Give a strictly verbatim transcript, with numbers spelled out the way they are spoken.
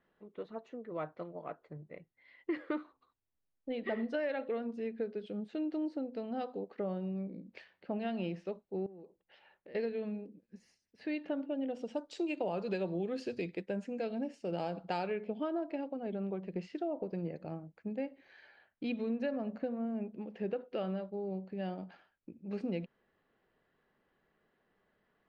또 사춘기 왔던 것 같은데. 이 남자애라 그런지 그래도 좀 순둥순둥하고 그런 경향이 있었고, 애가 좀 스윗한 편이라서 사춘기가 와도 내가 모를 수도 있겠다는 생각은 했어. 나, 나를 이렇게 화나게 하거나 이러는 걸 되게 싫어하거든, 얘가. 근데 이 문제만큼은 뭐 대답도 안 하고 그냥 무슨 얘기